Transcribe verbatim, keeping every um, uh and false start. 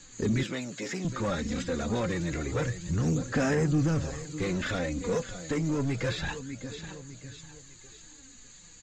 En mis veinticinco años de labor en el olivar, nunca he dudado que en Jaén Coz tengo mi casa.